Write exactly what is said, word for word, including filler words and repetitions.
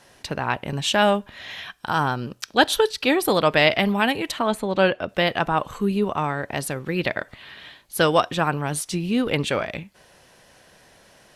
to that in the show. Um, let's switch gears a little bit. And why don't you tell us a little bit about who you are as a reader? So what genres do you enjoy?